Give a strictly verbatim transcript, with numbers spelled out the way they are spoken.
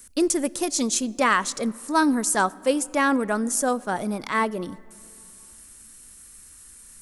Into the kitchen she dashed and flung herself face downward on the sofa in an agony.